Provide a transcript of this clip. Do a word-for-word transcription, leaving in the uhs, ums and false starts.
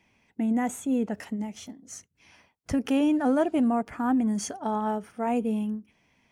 may not see the connections. To gain a little bit more prominence of writing,